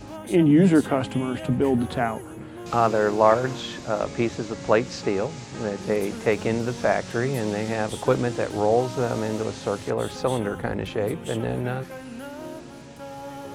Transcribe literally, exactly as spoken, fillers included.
end user customers to build the tower? Uh, they're large uh, pieces of plate steel that they take into the factory, and they have equipment that rolls them into a circular cylinder kind of shape, and then uh,